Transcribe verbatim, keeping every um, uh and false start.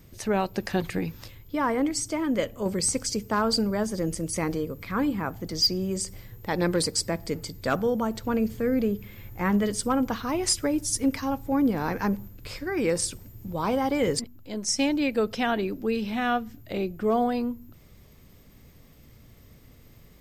throughout the country. Yeah, I understand that over sixty thousand residents in San Diego County have the disease. That number is expected to double by twenty thirty, and that it's one of the highest rates in California. I'm curious why that is. In San Diego County, we have a growing